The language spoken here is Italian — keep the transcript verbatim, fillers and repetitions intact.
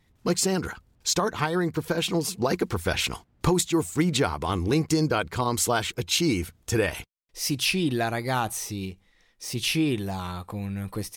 Like Sandra. Start hiring professionals like a professional. Post your free job on linkedin dot com slash achieve today. Si chilla, ragazzi, si chilla con questi